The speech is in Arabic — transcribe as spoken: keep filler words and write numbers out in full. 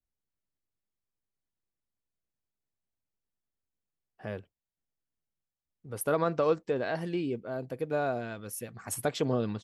حلو. بس طالما انت قلت الاهلي يبقى انت كده، بس ما حسيتكش م-